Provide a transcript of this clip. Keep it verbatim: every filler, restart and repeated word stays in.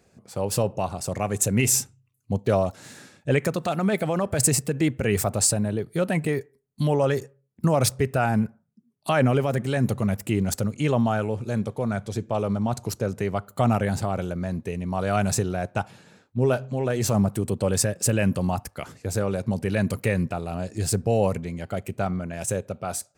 Se on, se on paha, se on ravitsemis. Mut joo. Eli tota, no meikä voi nopeasti sitten debriefata sen. Eli jotenkin mulla oli nuoresta pitäen, aina oli jotenkin lentokoneet kiinnostanut, ilmailu, lentokoneet tosi paljon. Me matkusteltiin, vaikka Kanarian saarelle mentiin, niin mä olin aina silleen, että Mulle, mulle isoimmat jutut oli se, se lentomatka ja se oli, että me oltiin lentokentällä ja se boarding ja kaikki tämmöinen ja se, että pääsi